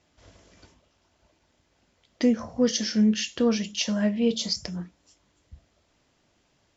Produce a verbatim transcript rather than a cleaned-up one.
ты хочешь уничтожить человечество